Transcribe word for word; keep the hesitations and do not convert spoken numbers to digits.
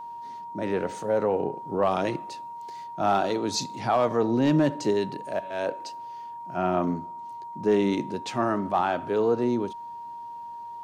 made it a federal right. Uh, it was, however, limited at um, the the term viability, which